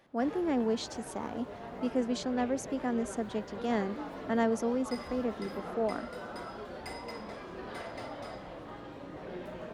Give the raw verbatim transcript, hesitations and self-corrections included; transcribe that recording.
One thing I wish to say, because we shall never speak on this subject again, and I was always afraid of you before.